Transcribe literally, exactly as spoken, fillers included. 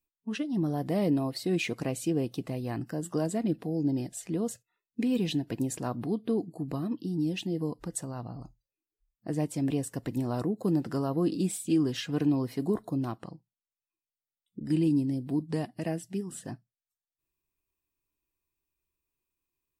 Уже не молодая, но все еще красивая китаянка с глазами полными слез бережно поднесла Будду к губам и нежно его поцеловала. Затем резко подняла руку над головой и с силой швырнула фигурку на пол. Глиняный Будда разбился.